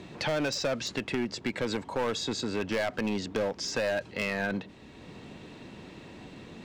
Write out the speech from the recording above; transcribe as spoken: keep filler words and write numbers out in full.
ton of substitutes because, of course, this is a Japanese built set, and